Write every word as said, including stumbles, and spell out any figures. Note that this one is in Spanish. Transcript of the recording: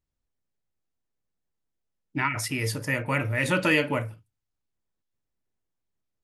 No, sí, eso estoy de acuerdo, eso estoy de acuerdo.